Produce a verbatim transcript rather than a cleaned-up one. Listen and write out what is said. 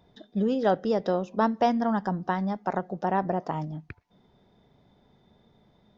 Lluís el Pietós va emprendre una campanya per recuperar Bretanya.